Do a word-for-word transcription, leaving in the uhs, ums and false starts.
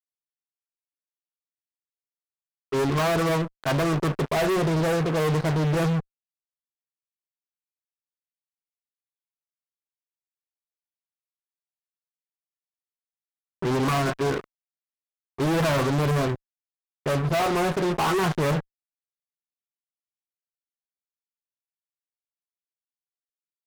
Ilmu memang kadang tutup aja tinggal itu kalau udah satu jam. Ilmu iya bener kan. Dan misalnya malah sering panas ya.